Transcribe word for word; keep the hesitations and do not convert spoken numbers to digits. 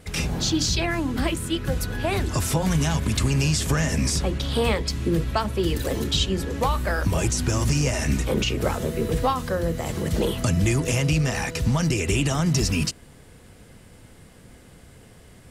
She's sharing my secrets with him. A falling out between these friends. I can't be with Buffy when she's with Walker. Might spell the end. And she'd rather be with Walker than with me. A new Andi Mack, Monday at eight on Disney.